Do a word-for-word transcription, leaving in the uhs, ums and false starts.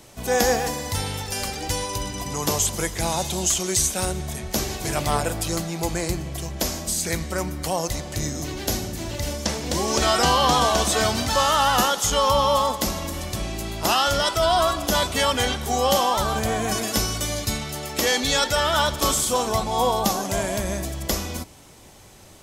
Non ho sprecato un solo istante per amarti ogni momento, sempre un po' di più. Una rosa e un bacio alla donna che ho nel cuore, che mi ha dato solo amore